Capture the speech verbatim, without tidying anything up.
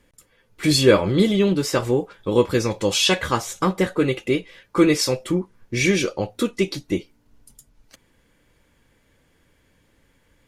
Plusieurs millions de cerveaux, représentant chaque race interconnectée, connaissant tout, jugent en toute équité.